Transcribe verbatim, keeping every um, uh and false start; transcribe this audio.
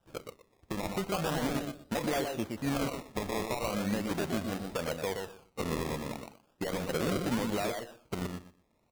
În atâția de moment, media susține dezvoltarea unui mediu de business sănătos în România. Iar împreună cu media,